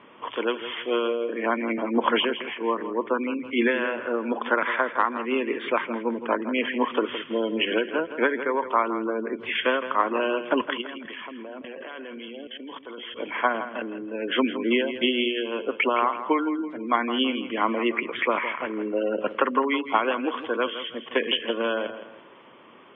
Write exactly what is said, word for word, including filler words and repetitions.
مختلف يعني مخرجات الحوار الوطني إلى مقترحات عملية لإصلاح المنظومة التعليمية في مختلف مجالاتها. كذلك وقع الاتفاق على القيام بحملة إعلامية في مختلف أنحاء الجمهورية بإطلاع كل المعنيين بعملية الإصلاح التربوي على مختلف نتائج هذا